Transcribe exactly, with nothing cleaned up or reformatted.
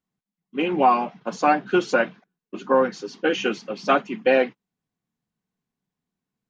Meanwhile, Hasan Kucek was growing suspicious of Sati Beg.